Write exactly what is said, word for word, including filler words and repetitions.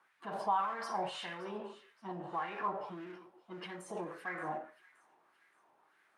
The flowers are showy and white or pink and considered fragrant.